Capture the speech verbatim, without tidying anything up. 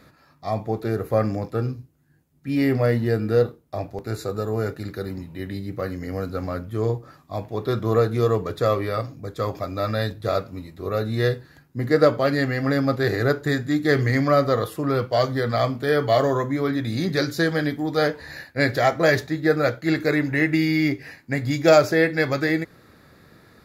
आम पोते Irfan मोहतन P M आई जे अंदर आम पोते सदर हो अकील करीम डेडी जी पांजी मेमण जमात जो आम पोते दोराजी और बचाव या बचाव खानदान है जात मुझी दोराजी है मूंखे त पंहिंजे मेमणे मथे हैरत थिए थी कि मेमणा त रसूल पाक जे नाम ते बारहों रबीउल जी हीअं जलसे में निकिरूं था ऐं चाकला स्ट्रीट जे अंदरि अकील करीम डेडी ने गीगा सेठ ने बधे